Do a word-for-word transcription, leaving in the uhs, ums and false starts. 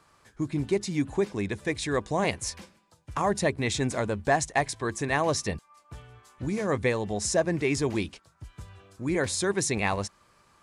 who can get to you quickly to fix your appliance. Our technicians are the best experts in Alliston. We are available seven days a week. We are servicing Alliston